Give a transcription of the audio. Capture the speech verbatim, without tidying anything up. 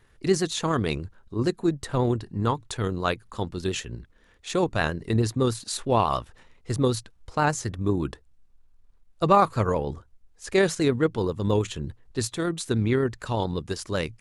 It is a charming, liquid-toned, nocturne-like composition, Chopin in his most suave, his most placid mood. A barcarolle, scarcely a ripple of emotion, disturbs the mirrored calm of this lake.